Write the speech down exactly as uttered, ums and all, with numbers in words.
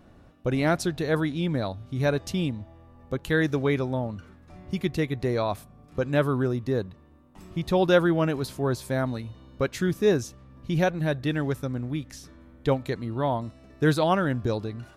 But he answered to every email. He had a team, but carried the weight alone. He could take a day off, but never really did. He told everyone it was for his family, but truth is, he hadn't had dinner with them in weeks. Don't get me wrong, there's honor in building,